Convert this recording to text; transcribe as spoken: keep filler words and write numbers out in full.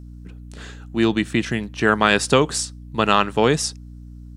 We will be featuring Jeremiah Stokes, Manon voice,